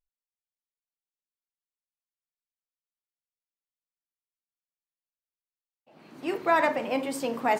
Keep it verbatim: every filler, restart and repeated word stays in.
You brought up an interesting question.